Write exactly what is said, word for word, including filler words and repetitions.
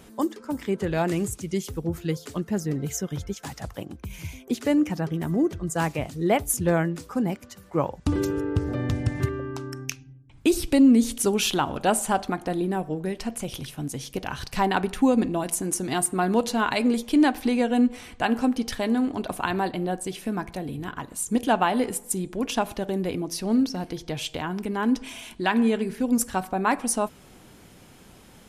und konkrete Learnings, die dich beruflich und persönlich so richtig weiterbringen. Ich bin Katharina Muth und sage Let's Learn, Connect, Grow. Ich bin nicht so schlau, das hat Magdalena Rogel tatsächlich von sich gedacht. Kein Abitur, mit neunzehn zum ersten Mal Mutter, eigentlich Kinderpflegerin, dann kommt die Trennung und auf einmal ändert sich für Magdalena alles. Mittlerweile ist sie Botschafterin der Emotionen, so hatte ich der Stern genannt, langjährige Führungskraft bei Microsoft.